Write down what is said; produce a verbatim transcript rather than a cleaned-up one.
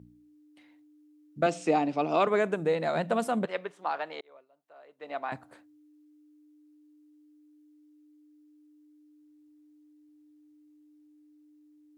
بس يعني فالحوار بجد مضايقني قوي. انت مثلا بتحب تسمع اغاني ايه، ولا انت ايه الدنيا معاك؟